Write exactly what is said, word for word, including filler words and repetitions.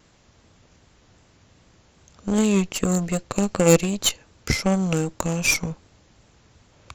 на ютубе как варить пшенную кашу